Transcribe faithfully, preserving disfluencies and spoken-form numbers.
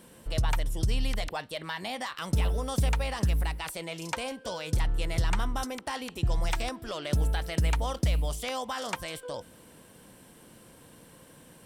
que va a hacer su deal y de cualquier manera. Aunque algunos esperan que fracase en el intento, ella tiene la Mamba Mentality como ejemplo. Le gusta hacer deporte, boxeo, baloncesto.